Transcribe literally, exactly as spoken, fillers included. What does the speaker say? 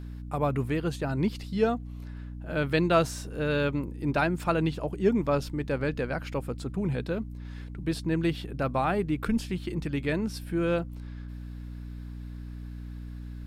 Aber du wärst ja nicht hier, äh, wenn das äh, in deinem Falle nicht auch irgendwas mit der Welt der Werkstoffe zu tun hätte. Du bist nämlich dabei, die künstliche Intelligenz für